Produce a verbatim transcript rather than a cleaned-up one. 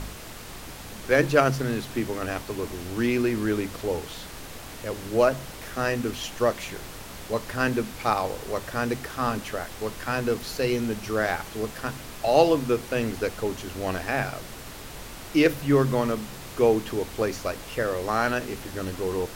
Ben Johnson and his people are going to have to look really, really close at what kind of structure, what kind of power, what kind of contract, what kind of say in the draft, what kind, all of the things that coaches want to have. If you're going to go to a place like Carolina, if you're going to go to a